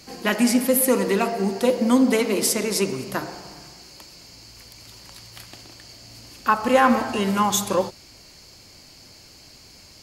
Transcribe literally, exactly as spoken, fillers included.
La disinfezione della cute non deve essere eseguita. Apriamo il nostro